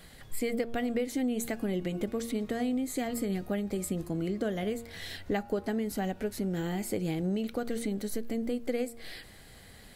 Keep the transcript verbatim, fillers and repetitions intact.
Si es de para inversionista, con el veinte por ciento de inicial serían cuarenta y cinco mil dólares. La cuota mensual aproximada sería de mil cuatrocientos setenta y tres.